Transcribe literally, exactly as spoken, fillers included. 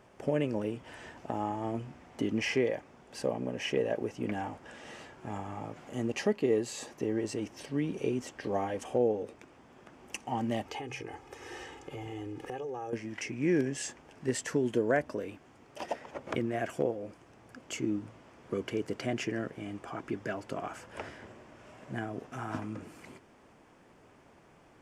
pointingly uh, didn't share. So I'm going to share that with you now. Uh, and the trick is there is a three eighths drive hole on that tensioner, and that allows you to use this tool directly in that hole to rotate the tensioner and pop your belt off. Now um,